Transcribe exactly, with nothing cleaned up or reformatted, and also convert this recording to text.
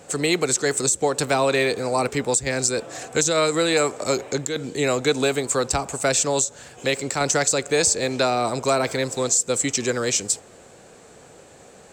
for me, but it's great for the sport to validate it in a lot of people's hands that there's a really a, a, a good, you know, good living for top professionals making contracts like this, and uh, I'm glad I can influence the future generations.